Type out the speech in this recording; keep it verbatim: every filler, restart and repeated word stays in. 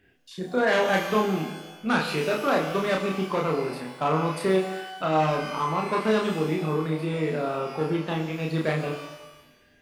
সে তো এ- একদম, না সেটা তো একদমই আপনি ঠিক কথা বলেছেন। কারণ হচ্ছে আহ, আমার কথাই আমি বলি, ধরুন এই যে কোভিড নাইন্টিনের যে প্যান্ডামিক